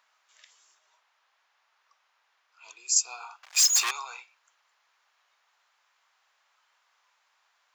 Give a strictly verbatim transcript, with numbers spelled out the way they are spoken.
Алиса, сделай.